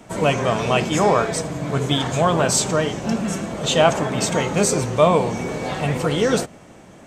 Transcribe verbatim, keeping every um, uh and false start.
leg bone, like yours, would be more or less straight. Mm-hmm. The shaft would be straight. This is bowed, and for years